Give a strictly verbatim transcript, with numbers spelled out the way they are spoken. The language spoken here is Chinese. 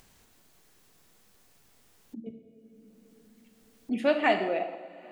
你说的太对了。